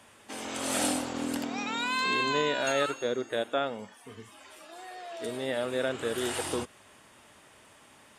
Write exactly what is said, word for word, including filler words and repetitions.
Ini air baru datang. Ini aliran dari Kedung.